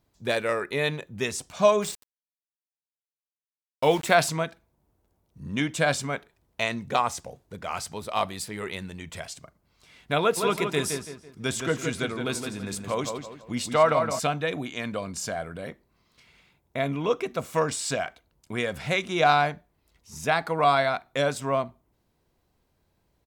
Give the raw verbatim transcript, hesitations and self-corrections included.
that are in this post, Old Testament, New Testament, and Gospel. The Gospels obviously are in the New Testament. Now let's, let's look, look at this, at this the, the scriptures that are listed in this post. post. We start, we start on, on Sunday, we end on Saturday. And look at the first set. We have Haggai, Zechariah, Ezra,